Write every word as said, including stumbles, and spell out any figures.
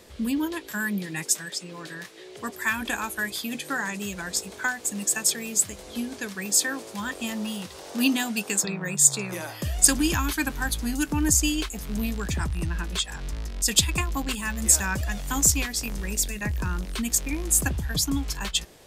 We want to earn your next R C order. We're proud to offer a huge variety of R C parts and accessories that you, the racer, want and need. We know because we race too. Yeah. So we offer the parts we would want to see if we were shopping in a hobby shop. So check out what we have in yeah. stock on L C R C Raceway dot com and experience the personal touch